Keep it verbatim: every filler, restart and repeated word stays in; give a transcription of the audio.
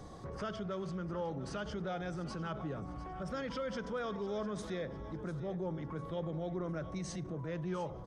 Sad ću da uzmem drogu, sad ću da, ne znam, se napijam. Pa stani čovječe, tvoja odgovornost je i pred Bogom i pred tobom ogromna, ti si pobedio.